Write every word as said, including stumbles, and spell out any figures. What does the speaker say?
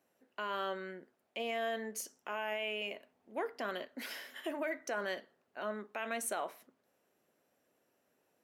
Um, and I worked on it. I worked on it um, by myself.